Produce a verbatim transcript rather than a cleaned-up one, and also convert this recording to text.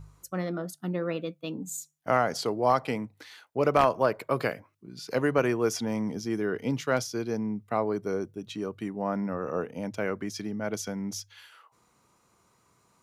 It's one of the most underrated things. All right. So walking, what about like, okay, everybody listening is either interested in probably the, the G L P one or, or anti-obesity medicines.